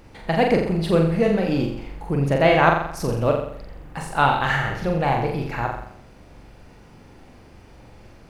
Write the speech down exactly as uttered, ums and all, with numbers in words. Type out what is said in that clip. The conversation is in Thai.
และถ้าเกิดคุณชวนเพื่อนมาอีกคุณจะได้รับส่วนลดอาหารที่โรงแรมได้อีกครับ